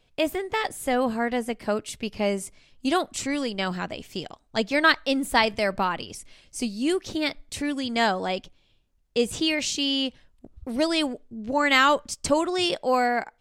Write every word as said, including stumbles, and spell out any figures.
Isn't that so hard as a coach because you don't truly know how they feel? Like, you're not inside their bodies. So you can't truly know, like, is he or she really worn out totally, or